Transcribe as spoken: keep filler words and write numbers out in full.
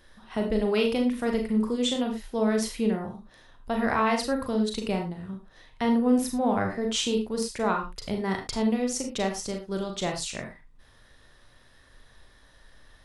had been awakened for the conclusion of Flora's funeral, but her eyes were closed again now, and once more her cheek was dropped in that tender, suggestive little gesture.